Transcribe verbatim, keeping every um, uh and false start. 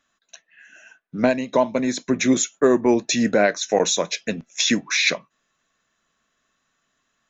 Many companies produce herbal tea bags for such infusion.